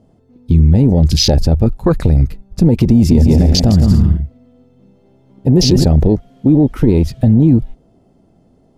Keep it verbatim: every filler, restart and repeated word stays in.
You may want to set up a quick link to make it easier next time. In this example, we will create a new